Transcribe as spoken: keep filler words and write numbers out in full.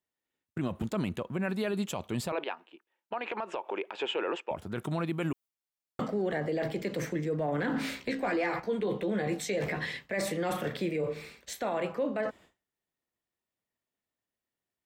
Primo appuntamento venerdì alle diciotto in Sala Bianchi. Monica Mazzoccoli, assessore allo sport del Comune di Belluno. Cura dell'architetto Fulvio Bona, il quale ha condotto una ricerca presso il nostro archivio storico